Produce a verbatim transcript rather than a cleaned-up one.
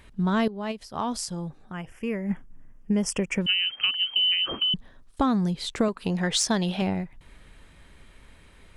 My wife's also, I fear, Mister Trevelyan, fondly stroking her sunny hair.